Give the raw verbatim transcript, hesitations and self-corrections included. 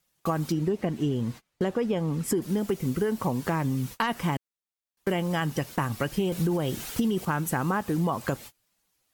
กรจีนด้วยกันเองแล้วก็ยังสืบเนื่องไปถึงเรื่องของการอ้าแขนแรงงานจากต่างประเทศด้วยที่มีความสามารถหรือเหมาะกับ